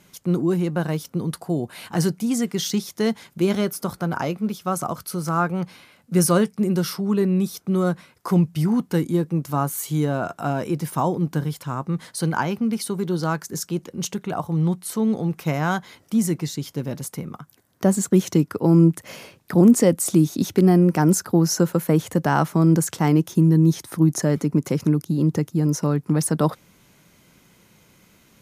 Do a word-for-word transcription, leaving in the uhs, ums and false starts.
Urheberrechten und Co. Also diese Geschichte wäre jetzt doch dann eigentlich was auch zu sagen, wir sollten in der Schule nicht nur Computer irgendwas hier äh, E D V-Unterricht haben, sondern eigentlich, so wie du sagst, es geht ein Stückchen auch um Nutzung, um Care. Diese Geschichte wäre das Thema. Das ist richtig und grundsätzlich, ich bin ein ganz großer Verfechter davon, dass kleine Kinder nicht frühzeitig mit Technologie interagieren sollten, weil es da doch